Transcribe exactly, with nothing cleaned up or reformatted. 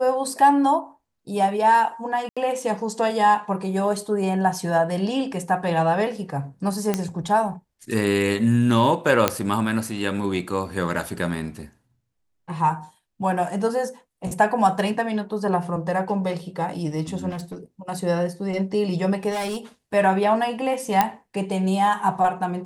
estuve buscando y había una iglesia justo allá, porque yo estudié en la ciudad de Lille, que está pegada a Bélgica. No sé si has escuchado. Eh, no, pero sí más o menos sí ya me ubico geográficamente. Ajá. Bueno, entonces está como a treinta minutos de la frontera con Bélgica y de hecho es una, Mm. estu- una ciudad estudiantil y yo me quedé ahí, pero había una iglesia que tenía apartamentos